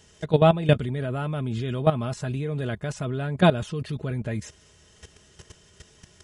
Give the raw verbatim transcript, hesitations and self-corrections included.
Barack Obama y la primera dama Michelle Obama salieron de la Casa Blanca a las ocho y cuarenta y seis.